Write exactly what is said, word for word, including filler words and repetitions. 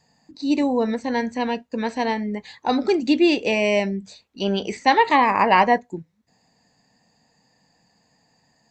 كيلو مثلا سمك مثلا، او ممكن تجيبي آم، يعني السمك على على عددكم.